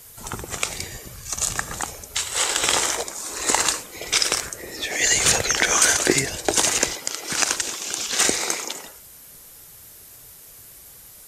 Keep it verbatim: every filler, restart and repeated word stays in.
It's really fucking drawn out video.